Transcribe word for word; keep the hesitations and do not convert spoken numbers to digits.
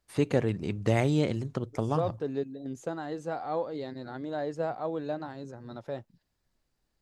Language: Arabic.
الفكر الابداعيه اللي انت بتطلعها. بالظبط اللي الانسان عايزها، او يعني العميل عايزها، او اللي انا عايزها، ما انا فاهم.